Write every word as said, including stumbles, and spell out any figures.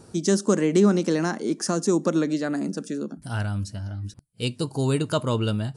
Teachers को ready होने के लिए ना एक साल से ऊपर लगी जाना है इन सब चीज़ों में। आराम से आराम से। एक तो कोविड का प्रॉब्लम है,